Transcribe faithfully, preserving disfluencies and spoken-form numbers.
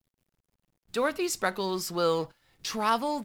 Dorothy Spreckles will travel